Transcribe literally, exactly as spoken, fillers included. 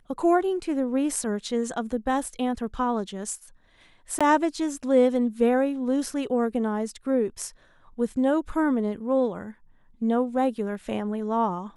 According to the researches of the best anthropologists, savages live in very loosely organized groups with no permanent ruler, no regular family law.